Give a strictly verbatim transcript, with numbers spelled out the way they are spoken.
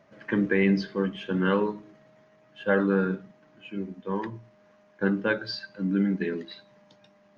campaigns for Chanel, Charles Jourdan, Pentax, and Bloomingdale's.